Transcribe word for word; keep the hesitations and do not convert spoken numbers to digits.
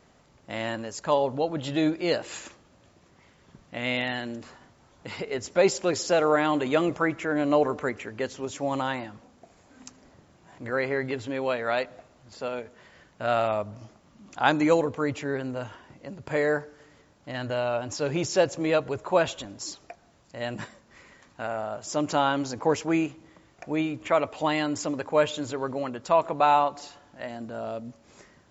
And it's called What Would You Do If? And it's basically set around a young preacher and an older preacher. Guess which one I am? Gray hair gives me away, right? So uh, I'm the older preacher in the in the pair, and uh, and so he sets me up with questions, and uh, sometimes, of course, we we try to plan some of the questions that we're going to talk about, and uh,